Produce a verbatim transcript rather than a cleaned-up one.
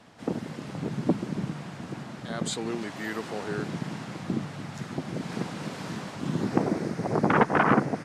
Absolutely beautiful here.